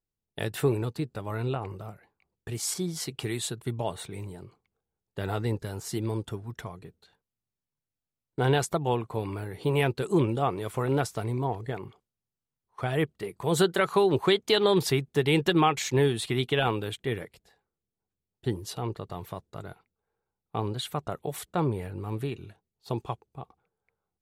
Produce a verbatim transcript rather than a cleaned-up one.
Jag är tvungen att titta var den landar. Precis i krysset vid baslinjen. Den hade inte ens Simon Thor tagit. När nästa boll kommer hinner jag inte undan, jag får den nästan i magen. Skärp dig, koncentration, skit igen de sitter, det är inte match nu, skriker Anders direkt. Pinsamt att han fattar det. Anders fattar ofta mer än man vill, som pappa.